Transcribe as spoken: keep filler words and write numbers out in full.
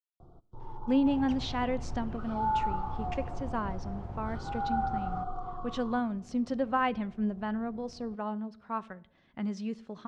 Leaning on the shattered stump of an old tree, he fixed his eyes on the far-stretching plain, which alone seemed to divide him from the venerable Sir Ronald Crawford and his youthful